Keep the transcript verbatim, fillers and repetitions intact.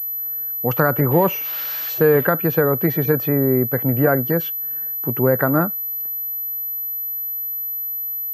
Ο στρατηγός, σε κάποιες ερωτήσεις έτσι παιχνιδιάρικες που του έκανα,